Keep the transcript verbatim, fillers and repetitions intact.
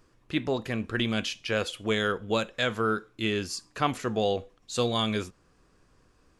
people can pretty much just wear whatever is comfortable so long as